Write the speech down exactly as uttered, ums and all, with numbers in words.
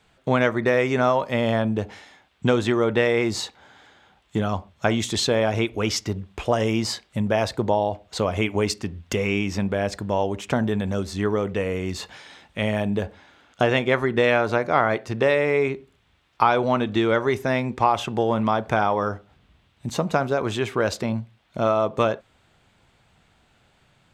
win every day, you know, and no zero days. You know, I used to say I hate wasted plays in basketball, so I hate wasted days in basketball, which turned into no zero days. And I think every day I was like, all right, today I want to do everything possible in my power. And sometimes that was just resting, uh, but